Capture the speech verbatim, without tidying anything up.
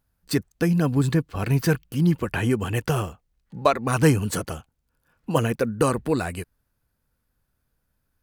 चित्तै नबुझ्ने फर्निचर किनिपठाइयो भने त बर्बादै हुन्छ त। मलाई त डर पो लाग्यो।